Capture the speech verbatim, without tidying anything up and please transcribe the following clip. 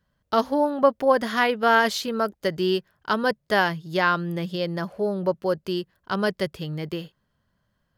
ꯑꯍꯣꯡꯕ ꯄꯣꯠ ꯍꯥꯏꯕ ꯑꯁꯤꯃꯛꯇꯗꯤ ꯑꯃꯇ ꯌꯥꯝꯅ ꯍꯦꯟꯅ ꯍꯣꯡꯕ ꯄꯣꯠꯇꯤ ꯑꯃꯇ ꯊꯦꯡꯅꯗꯦ꯫